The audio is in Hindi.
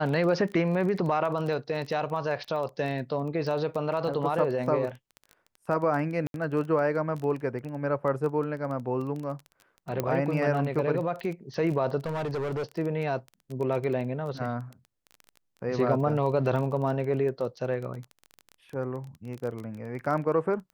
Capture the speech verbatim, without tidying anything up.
नहीं वैसे टीम में भी तो बारह बंदे होते हैं, चार पांच एक्स्ट्रा होते हैं, तो उनके हिसाब से पंद्रह तो यार तो तुम्हारे हो सब जाएंगे सब यार। सब आएंगे ना, जो जो आएगा मैं बोल के देखूंगा, मेरा फर्ज है बोलने का, मैं बोल दूंगा। अरे अब भाई आए कोई नहीं आए मना नहीं उनके ऊपर करेगा, ही। बाकी सही बात है तुम्हारी, जबरदस्ती भी नहीं आ, बुला के लाएंगे ना उसे। हाँ सही किसी का बात है। मन होगा धर्म कमाने के लिए तो अच्छा रहेगा भाई। चलो ये कर लेंगे, ये काम करो फिर।